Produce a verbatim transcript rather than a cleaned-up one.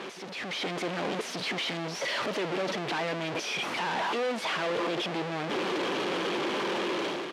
institutions and how institutions, what their built environment uh, is, how they can be more